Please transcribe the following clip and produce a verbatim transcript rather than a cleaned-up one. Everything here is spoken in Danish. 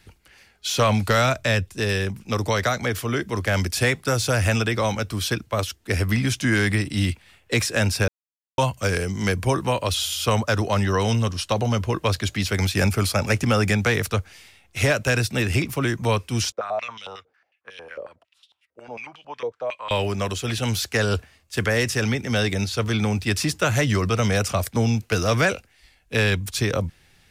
som gør, at øh, når du går i gang med et forløb, hvor du gerne vil tabe dig, så handler det ikke om, at du selv bare skal have viljestyrke i x antal øh, med pulver, og så er du on your own, når du stopper med pulver og skal spise, hvad kan man sige, anfølgelsesregn, rigtig mad igen bagefter. Her der er det sådan et helt forløb, hvor du starter med øh, at bruge nogle nutriprodukter, og når du så ligesom skal tilbage til almindelig mad igen, så vil nogle diætister have hjulpet dig med at træffe nogle bedre valg øh, til at